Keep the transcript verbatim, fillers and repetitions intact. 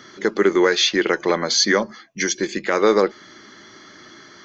que produeixi reclamació justificada del